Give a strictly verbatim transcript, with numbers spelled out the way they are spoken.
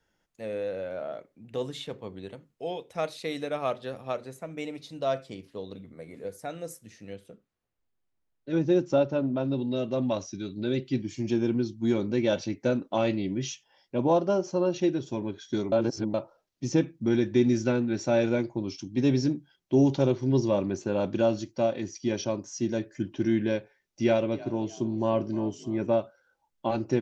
Ee, dalış yapabilirim. O tarz şeylere harca, harcasam benim için daha keyifli olur gibime geliyor. Sen nasıl düşünüyorsun? Evet, evet, zaten ben de bunlardan bahsediyordum. Demek ki düşüncelerimiz bu yönde gerçekten aynıymış. Ya bu arada sana şey de sormak istiyorum. Mesela biz hep böyle denizden vesaireden konuştuk. Bir de bizim doğu tarafımız var mesela. Birazcık daha eski yaşantısıyla, kültürüyle Diyarbakır olsun, Mardin olsun ya da Antep